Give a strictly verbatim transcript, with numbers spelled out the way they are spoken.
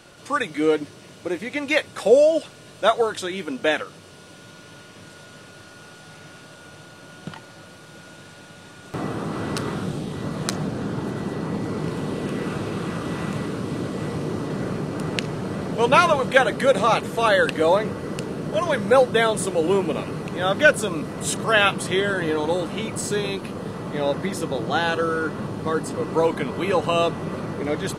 pretty good. But if you can get coal, that works even better. Well, now that we've got a good hot fire going, why don't we melt down some aluminum? You know, I've got some scraps here, you know, an old heat sink, you know, a piece of a ladder, parts of a broken wheel hub, you know, just